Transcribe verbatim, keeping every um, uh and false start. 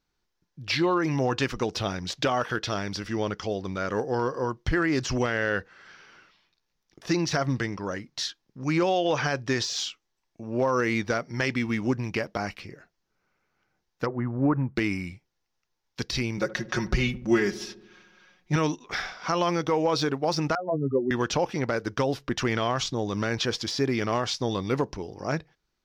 during more difficult times, darker times, if you want to call them that, or, or, or periods where things haven't been great, we all had this worry that maybe we wouldn't get back here, that we wouldn't be the team that could compete with, you know, how long ago was it? It wasn't that long ago we were talking about the gulf between Arsenal and Manchester City and Arsenal and Liverpool, right?